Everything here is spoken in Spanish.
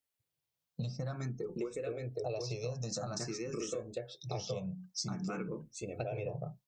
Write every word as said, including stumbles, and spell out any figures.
ligeramente opuesto ligeramente a las ideas de Jean-Jacques Rousseau, a quien, sin embargo, sin embargo,